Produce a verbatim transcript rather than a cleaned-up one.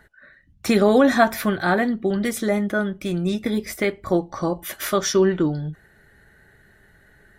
Tirol hat von allen Bundesländern die niedrigste Pro-Kopf-Verschuldung.